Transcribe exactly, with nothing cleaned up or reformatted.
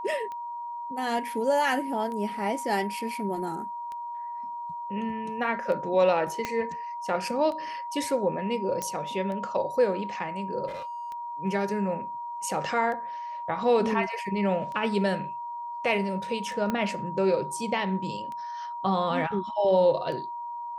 那除了辣条，你还喜欢吃什么呢？嗯，那可多了。其实小时候就是我们那个小学门口会有一排那个，你知道，就是那种小摊儿，然后他嗯，就是那种阿姨们带着那种推车卖什么都有，鸡蛋饼，嗯、然嗯后呃